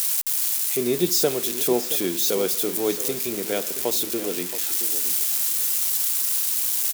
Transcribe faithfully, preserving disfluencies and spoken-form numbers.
He needed someone to talk to so as to avoid thinking about the possibility